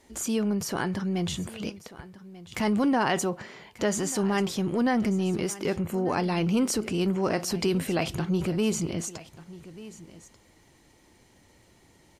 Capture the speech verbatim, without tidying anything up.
Beziehungen zu anderen Menschen pflegt. Kein Wunder also, dass es so manchem unangenehm ist, irgendwo allein hinzugehen, wo er zudem vielleicht noch nie gewesen ist.